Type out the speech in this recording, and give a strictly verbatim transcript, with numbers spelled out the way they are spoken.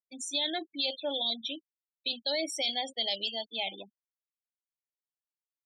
Tiziano Pietro Longhi pintó escenas de la vida diaria.